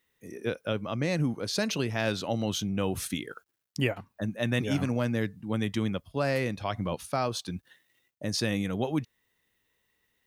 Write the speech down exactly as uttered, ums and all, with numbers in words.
a, a man who essentially has almost no fear. Yeah. And and then yeah. even when they're when they're doing the play and talking about Faust and and saying, you know, what would